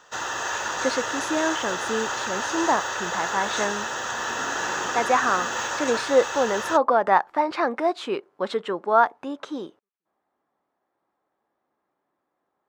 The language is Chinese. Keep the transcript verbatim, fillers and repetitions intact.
这是 T C L 手机全新的品牌发声。大家好，这里是不能错过的翻唱歌曲，我是主播 D K。